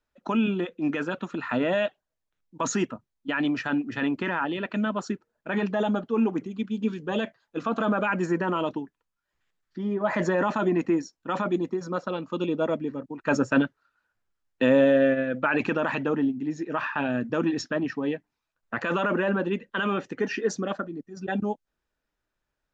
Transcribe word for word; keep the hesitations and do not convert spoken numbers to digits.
كل انجازاته في الحياه بسيطه، يعني مش هن مش هننكرها عليه لكنها بسيطه. الراجل ده لما بتقول له بتيجي بيجي في بالك الفتره ما بعد زيدان على طول. في واحد زي رافا بينيتيز، رافا بينيتيز مثلا فضل يدرب ليفربول كذا سنه، آه بعد كده راح الدوري الانجليزي، راح الدوري الاسباني شويه، بعد كده درب ريال مدريد. انا ما بفتكرش اسم رافا بينيتيز لانه